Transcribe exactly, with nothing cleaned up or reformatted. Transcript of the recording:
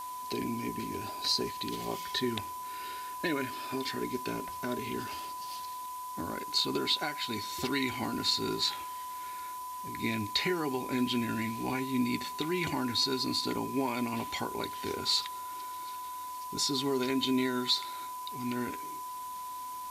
thing, maybe a safety lock too. Anyway, I'll try to get that out of here. Alright, so there's actually three harnesses. Again, terrible engineering. Why you need three harnesses instead of one on a part like this. This is where the engineers, when they're